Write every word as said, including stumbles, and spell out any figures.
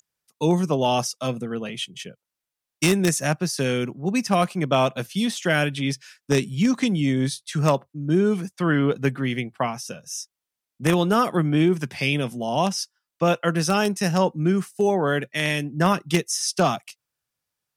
over the loss of the relationship. In this episode, we'll be talking about a few strategies that you can use to help move through the grieving process. They will not remove the pain of loss, but are designed to help move forward and not get stuck.